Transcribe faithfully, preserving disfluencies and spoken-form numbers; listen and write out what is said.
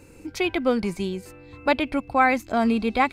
treatable disease, but it requires early detection